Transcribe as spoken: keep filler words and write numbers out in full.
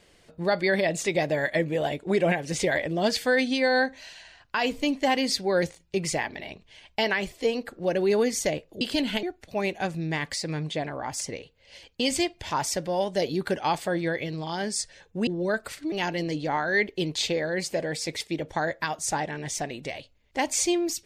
rub your hands together and be like, we don't have to see our in-laws for a year. I think that is worth examining. And I think, what do we always say? We can hang your point of maximum generosity. Is it possible that you could offer your in-laws, we work from out in the yard in chairs that are six feet apart outside on a sunny day? That seems